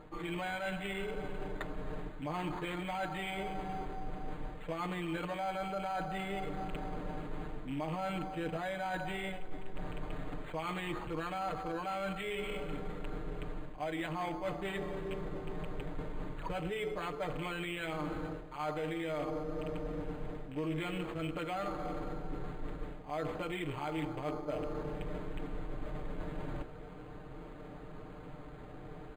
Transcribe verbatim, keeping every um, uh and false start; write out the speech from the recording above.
नीलमयानंद जी, महंत सेवनाथ जी, स्वामी निर्मलानंदनाथ जी, महंत केदाईनाथ जी, स्वामी श्रवणानंद जी और यहाँ उपस्थित सभी प्रातः स्मरणीय आदरणीय गुरुजन संतगण और सभी भाविक भक्त,